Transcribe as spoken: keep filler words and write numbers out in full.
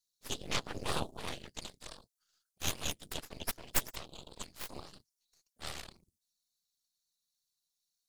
You never know where you're going to go. And make the different experiences that will inform um,